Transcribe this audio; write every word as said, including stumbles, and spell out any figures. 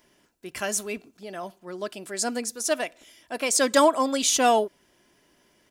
because we, you know, we're looking for something specific. Okay, so don't only show